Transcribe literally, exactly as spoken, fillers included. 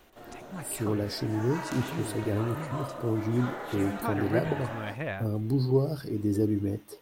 Sur la cheminée, outre sa garniture pendule et candélabre, un bougeoir et des allumettes.